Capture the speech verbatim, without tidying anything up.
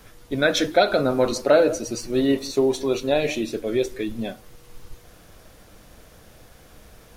Иначе как она может справиться со своей все усложняющейся повесткой дня?